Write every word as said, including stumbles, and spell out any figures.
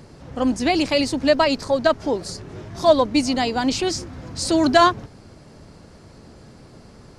რომ ძველი ხელისუფლება ითხოვდა ფულს, ხოლო ბიძინა ივანიშვილს სურდა